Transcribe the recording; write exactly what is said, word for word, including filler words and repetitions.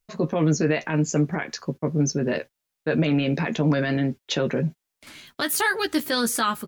problems with it and some practical problems with it that mainly impact on women and children. Let's start with the philosophical